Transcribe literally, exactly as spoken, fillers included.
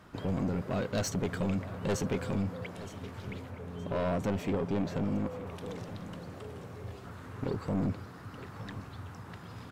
That's the big common. There's the big common. Oh, I don't know if you got a glimpse of him or not. Little common.